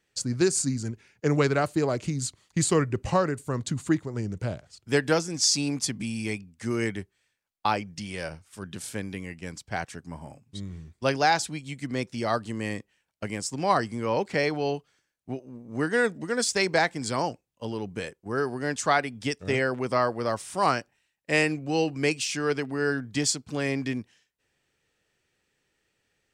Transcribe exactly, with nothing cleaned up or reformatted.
this season in a way that I feel like he's he's sort of departed from too frequently in the past. There doesn't seem to be a good idea for defending against Patrick Mahomes. Mm. Like last week, you could make the argument against Lamar. You can go, okay, well, we're gonna we're gonna stay back in zone a little bit. We're we're gonna try to get All there right. with our with our front, and we'll make sure that we're disciplined and